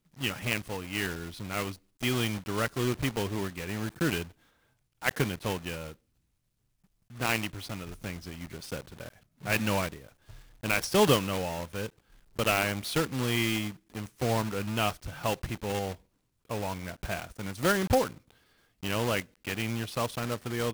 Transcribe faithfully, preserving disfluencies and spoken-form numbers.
you know, handful of years, and I was dealing directly with people who were getting recruited, I couldn't have told you ninety percent of the things that you just said today. I had no idea. And I still don't know all of it, but I am certainly informed enough to help people along that path. And it's very important, you know, like getting yourself signed up for the